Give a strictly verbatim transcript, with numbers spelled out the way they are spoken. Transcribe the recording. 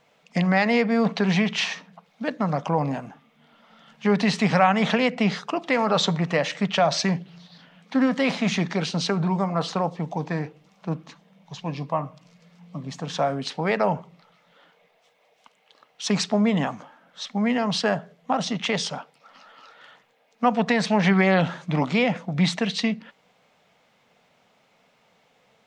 In meni je bil Tržič vedno naklonjen. Že v tistih ranih letih, kljub temu, da so bili težki časi, tudi v tej hiši, kjer sem se v drugem nadstropju, kot je tudi gospod župan magister Sajovic povedal, se jih spominjam. Spominjam se marsičesa. No, potem smo živeli drugje, v Bistrici.